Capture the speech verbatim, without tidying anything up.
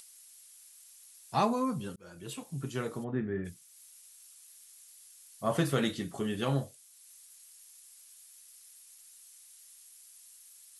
Ah ouais, ouais, bien, bah, bien sûr qu'on peut déjà la commander, mais en fait, il fallait qu'il y ait le premier virement.